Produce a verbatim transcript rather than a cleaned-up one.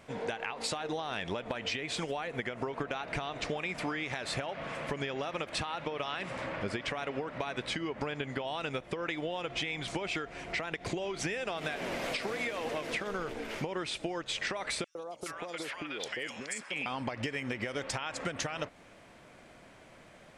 That outside line led by Jason White and the gun broker dot com. twenty-three has help from the eleven of Todd Bodine as they try to work by the two of Brendan Gaughan, and the thirty-one of James Busher trying to close in on that trio of Turner Motorsports trucks. They're up in front of the field. They've gained some ground by getting together. Todd's been trying to